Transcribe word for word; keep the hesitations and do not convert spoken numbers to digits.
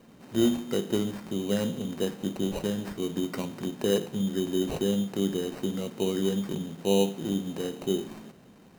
This pertains to when investigations will be completed in relation to the Singaporeans involved in the case.